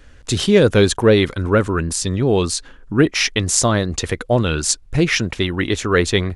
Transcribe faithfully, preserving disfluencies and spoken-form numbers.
To hear those grave and reverend signors, rich in scientific honours, patiently reiterating,